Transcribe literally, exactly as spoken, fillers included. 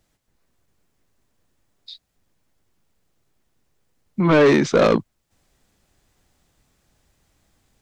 भाई साहब।